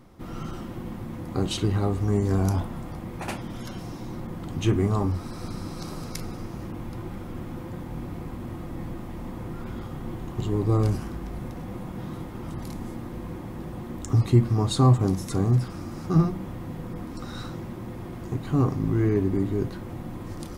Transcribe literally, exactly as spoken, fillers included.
actually have me uh, jibbing on. Because although I'm keeping myself entertained, it can't really be good.